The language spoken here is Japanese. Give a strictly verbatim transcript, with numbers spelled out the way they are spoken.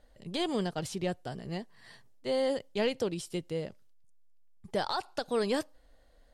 ゲームの中で知り合ったんだよね。で、やりとりしてて、で、会った頃にやっ